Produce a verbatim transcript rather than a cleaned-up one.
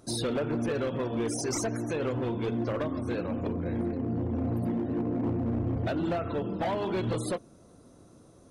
सुलगते रहोगे, सिसकते रहोगे, तड़पते रहोगे। अल्लाह को पाओगे तो सब